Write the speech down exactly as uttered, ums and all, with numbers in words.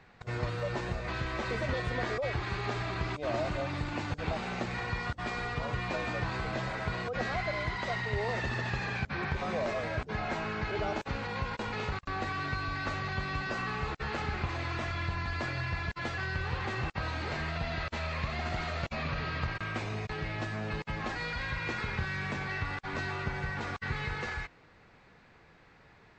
Is it maximum reward? Yeah, that's the maximum. For the higher it's not reward. Yeah, yeah. Without